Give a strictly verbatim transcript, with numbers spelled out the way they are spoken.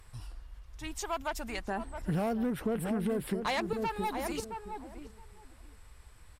Czyli trzeba dbać o dietę. Żadnych słodkich rzeczy. A jakby pan mógł zjeść?